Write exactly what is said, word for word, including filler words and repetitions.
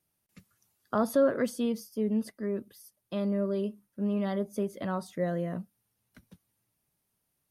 Also it receives students groups annually from the United States and Australia.